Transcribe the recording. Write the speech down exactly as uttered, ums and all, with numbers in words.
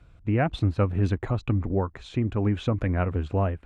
The absence of his accustomed work seemed to leave something out of his life.